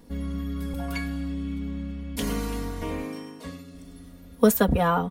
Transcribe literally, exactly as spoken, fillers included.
What's up, y'all?